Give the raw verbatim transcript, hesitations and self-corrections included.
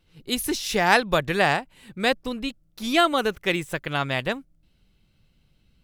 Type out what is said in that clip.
इस शैल बडलै में तुं'दी कि'यां मदद करी सकनां, मैडम?